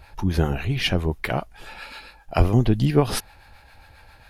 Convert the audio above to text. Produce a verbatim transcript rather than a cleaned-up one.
épouse un riche avocat avant de divorcer.